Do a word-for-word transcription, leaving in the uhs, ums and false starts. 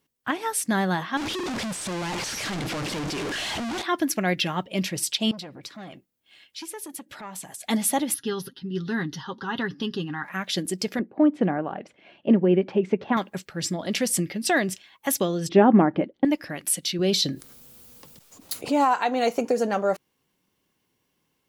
I asked Nyla how people can select the kind of work they do and what happens when our job interests change over time. She says it's a process and a set of skills that can be learned to help guide our thinking and our actions at different points in our lives in a way that takes account of personal interests and concerns, as well as job market and the current situation. Yeah, I mean, I think there's a number of